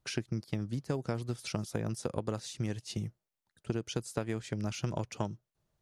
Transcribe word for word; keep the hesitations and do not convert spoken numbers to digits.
Krzyknikiem witał każdy wstrząsający obraz śmierci, który przedstawiał się naszym oczom.